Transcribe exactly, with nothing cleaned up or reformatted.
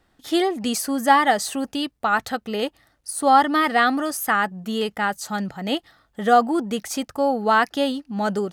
अखिल डिसुजा र श्रुति पाठकले स्वरमा राम्रो साथ दिएका छन् भने रघु दीक्षितको वाकेई मधुर